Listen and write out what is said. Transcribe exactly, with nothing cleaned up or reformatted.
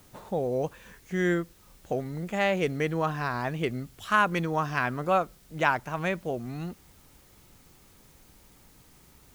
โอ้โฮคือผมแค่เห็นเมนูอาหารเห็นภาพเมนูอาหารมันก็อยากทำให้ผม